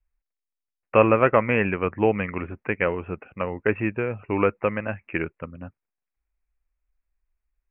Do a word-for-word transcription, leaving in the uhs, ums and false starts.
Talle väga meeldivad loomingulised tegevused nagu käsitöö, luuletamine, kirjutamine.